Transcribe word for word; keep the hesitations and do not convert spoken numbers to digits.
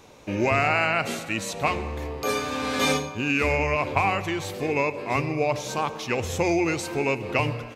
Wasty skunk, your heart is full of unwashed socks, your soul is full of gunk.